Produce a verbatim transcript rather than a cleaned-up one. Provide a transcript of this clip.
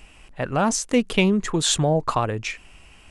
At last they came to a small cottage.